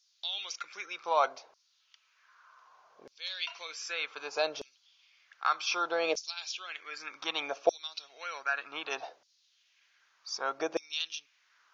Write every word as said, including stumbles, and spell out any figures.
almost completely plugged. Very close save for this engine. I'm sure during its last run it wasn't getting the full amount of oil that it needed. So good thing the engine